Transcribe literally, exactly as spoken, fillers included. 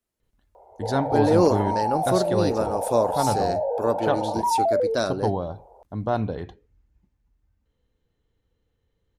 Examples Le orme non fornivano forse Panadol, proprio Chapstick, l'indizio capitale? Tupperware, and Band-Aid.